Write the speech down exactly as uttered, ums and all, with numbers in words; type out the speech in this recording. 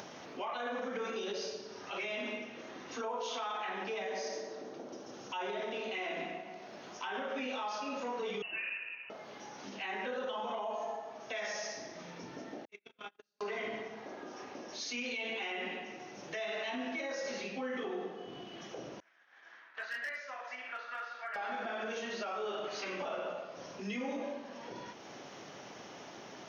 What I would be doing is, again, float star and guess, I N T N. I would be asking from the user, enter the number of tests taken by the student, C in N, then Mks is equal to the syntax of C plus plus for dynamic memorization is rather simple. New